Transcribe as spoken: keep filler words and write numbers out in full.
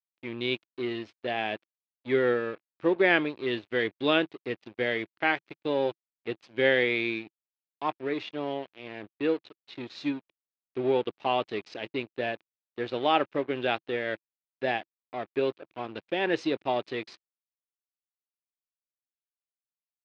unique is that your programming is very blunt, it's very practical, it's very operational and built to suit the world of politics. I think that there's a lot of programs out there that are built upon the fantasy of politics